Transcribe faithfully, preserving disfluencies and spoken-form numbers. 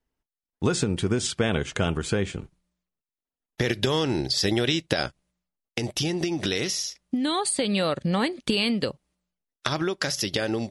Listen to this Spanish conversation. Perdón, señorita. ¿Entiende inglés? No, señor, no entiendo. Hablo castellano un